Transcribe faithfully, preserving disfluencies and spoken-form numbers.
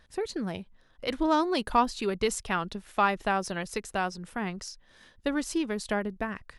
Certainly. It will only cost you a discount of five thousand or six thousand francs. The receiver started back.